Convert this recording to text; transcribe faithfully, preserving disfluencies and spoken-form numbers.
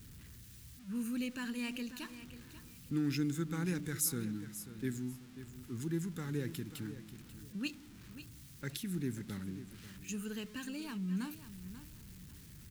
Vous voulez parler à quelqu'un? Non, je ne veux parler à personne. Et vous? Voulez-vous parler à quelqu'un? Oui. À qui voulez-vous parler? Je voudrais parler à mon